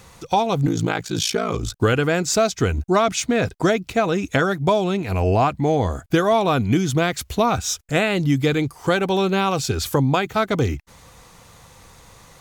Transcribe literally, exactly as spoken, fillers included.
all of Newsmax's shows, Greta Van Susteren, Rob Schmidt, Greg Kelly, Eric Bowling, and a lot more. They're all on Newsmax Plus, and you get incredible analysis from Mike Huckabee.